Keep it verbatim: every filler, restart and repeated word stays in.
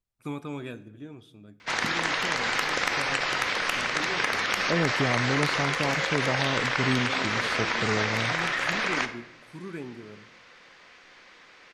Aklıma tam o geldi biliyor musun? Bak. Şurada bir şey var. Tam savaşta. Farkında mısın onun? Evet yani böyle sanki her şey daha griymiş gibi hissettiriyor bana. Ama kuru böyle bir kuru rengi var.